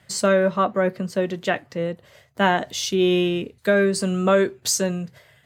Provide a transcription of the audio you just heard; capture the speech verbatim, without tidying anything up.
so heartbroken, so dejected, that she goes and mopes and